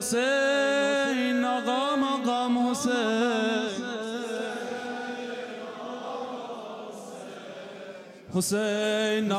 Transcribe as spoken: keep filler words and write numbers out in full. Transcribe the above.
حسین آقا مقام حسین حسین